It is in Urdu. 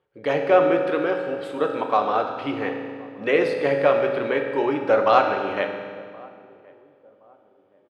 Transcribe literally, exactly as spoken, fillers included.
گهکا متر میں خوبصورت مقامات بھی ہیں، نیز گهکا متر میں کوئی دربار نہیں ہے۔